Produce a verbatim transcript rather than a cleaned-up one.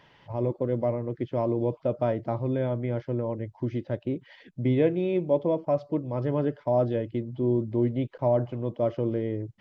ভালো করে বানানো কিছু আলু ভর্তা পাই তাহলে আমি আসলে অনেক খুশি থাকি। বিরিয়ানি অথবা ফাস্ট ফুড মাঝে মাঝে খাওয়া যায়, কিন্তু দৈনিক খাওয়ার জন্য তো আসলে